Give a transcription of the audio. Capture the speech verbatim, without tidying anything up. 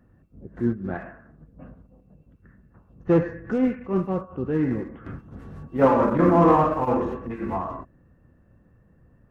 Good man. sest kõik on pattu teinud ja on Jumala arust ilma.